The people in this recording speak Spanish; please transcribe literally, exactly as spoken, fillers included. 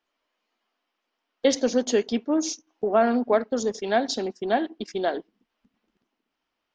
Estos ocho equipos jugaron cuartos de final, semifinal y final.